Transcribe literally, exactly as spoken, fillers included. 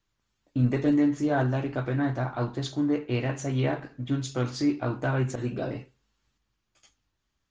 Independentzia aldarrikapena eta hauteskunde eratzaileak Junts pel Sí hautagaitzarik gabe.